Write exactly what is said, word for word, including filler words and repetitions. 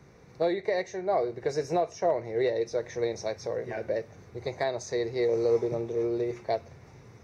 Oh, you can actually know, because it's not shown here. Yeah, it's actually inside, sorry, yeah. my bad. You can kind of see it here a little bit under the leaf cut.